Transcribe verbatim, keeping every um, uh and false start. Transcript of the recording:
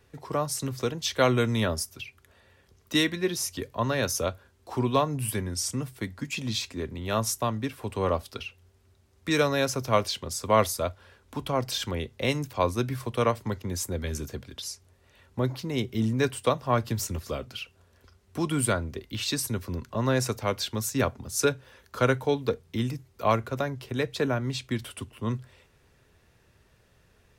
kuran sınıfların çıkarlarını yansıtır. Diyebiliriz ki anayasa, kurulan düzenin sınıf ve güç ilişkilerini yansıtan bir fotoğraftır. Bir anayasa tartışması varsa, bu tartışmayı en fazla bir fotoğraf makinesine benzetebiliriz. Makineyi elinde tutan hakim sınıflardır. Bu düzende işçi sınıfının anayasa tartışması yapması, karakolda eli arkadan kelepçelenmiş bir tutuklunun